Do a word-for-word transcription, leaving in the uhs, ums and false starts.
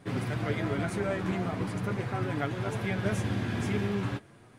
que están trayendo de la ciudad misma, los están dejando en algunas tiendas sin